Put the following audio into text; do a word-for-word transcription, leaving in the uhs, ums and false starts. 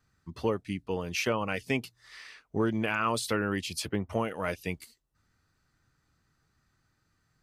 implore people and show. And I think we're now starting to reach a tipping point where I think